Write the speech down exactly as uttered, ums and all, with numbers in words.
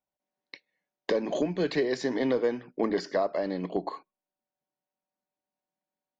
Dann rumpelte es im Inneren und es gab einen Ruck.